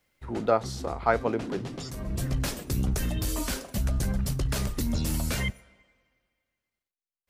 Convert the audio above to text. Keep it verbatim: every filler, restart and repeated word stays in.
who does uh, high volume printing.